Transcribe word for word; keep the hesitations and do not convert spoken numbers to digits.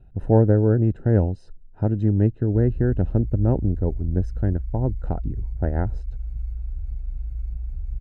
Before there were any trails, how did you make your way here to hunt the mountain goat when this kind of fog caught you? I asked.